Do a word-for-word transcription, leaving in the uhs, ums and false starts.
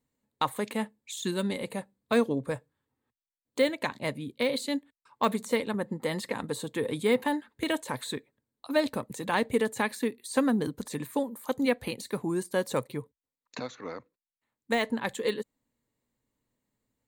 Afrika, Sydamerika og Europa. Denne gang er vi i Asien, og vi taler med den danske ambassadør i Japan, Peter Taksøe. Og velkommen til dig, Peter Taksøe, som er med på telefon fra den japanske hovedstad Tokyo. Tak skal du have. Hvad er den aktuelle